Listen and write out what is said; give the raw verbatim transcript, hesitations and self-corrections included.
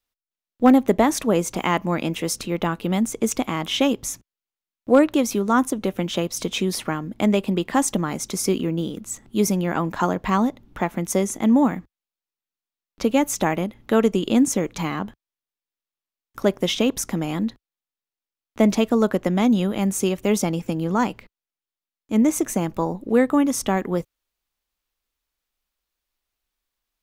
One of the best ways to add more interest to your documents is to add shapes. Word gives you lots of different shapes to choose from, and they can be customized to suit your needs, using your own color palette, preferences, and more. To get started, go to the Insert tab, click the Shapes command, then take a look at the menu and see if there's anything you like. In this example, we're going to start with